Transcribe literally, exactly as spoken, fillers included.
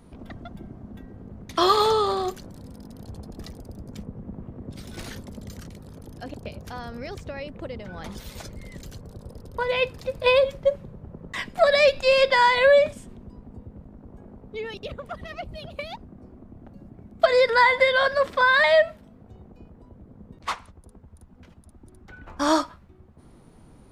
Oh. Okay. Um. Real story. Put it in one. But I did. But I did, Iris. You you put everything in. But it landed on the five. Oh.